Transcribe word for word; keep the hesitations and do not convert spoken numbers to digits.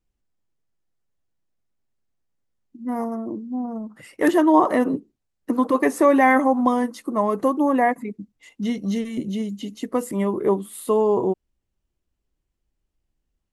Não, não. Eu já não, eu, eu não tô com esse olhar romântico, não. Eu tô no olhar assim, de, de, de, de tipo assim, eu, eu sou.